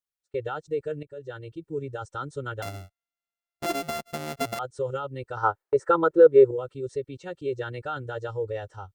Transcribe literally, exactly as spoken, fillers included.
के दाज देकर निकल जाने की पूरी दास्तान सुना डाली। बाद सोहराब ने कहा, इसका मतलब ये हुआ कि उसे पीछा किए जाने का अंदाजा हो गया था।